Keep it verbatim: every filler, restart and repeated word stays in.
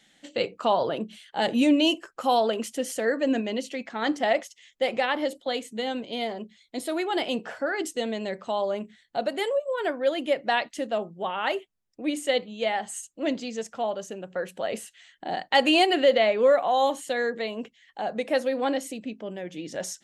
calling, uh, unique callings to serve in the ministry context that God has placed them in. And so we want to encourage them in their calling, uh, but then we want to really get back to the why we said yes when Jesus called us in the first place. Uh, at the end of the day, we're all serving uh, because we want to see people know Jesus.